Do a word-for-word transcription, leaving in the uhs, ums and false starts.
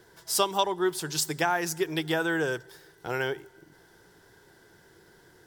Some huddle groups are just the guys getting together to, I don't know,